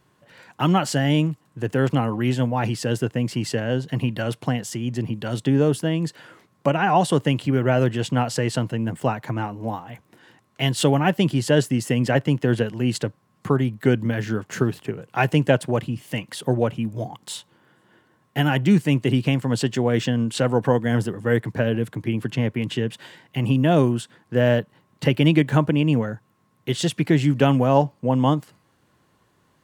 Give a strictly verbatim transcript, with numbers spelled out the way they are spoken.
I'm not saying that there's not a reason why he says the things he says, and he does plant seeds and he does do those things, but I also think he would rather just not say something than flat come out and lie. And so when I think he says these things, I think there's at least a pretty good measure of truth to it. I think that's what he thinks or what he wants. And I do think that he came from a situation, several programs that were very competitive, competing for championships, and he knows that take any good company anywhere, it's just because you've done well one month,